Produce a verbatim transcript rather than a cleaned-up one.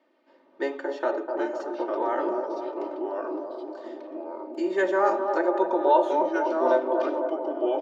Bem encaixado com esse ponto arma. E já já, daqui a pouco eu mostro o boneco do